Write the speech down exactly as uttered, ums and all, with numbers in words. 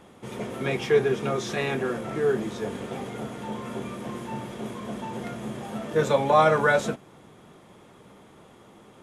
Make sure there's no sand or impurities in it. There's a lot of recipes.